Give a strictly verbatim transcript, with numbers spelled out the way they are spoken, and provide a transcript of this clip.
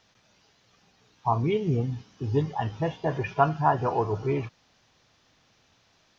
Armenien sind ein fester Bestandteil der europäischen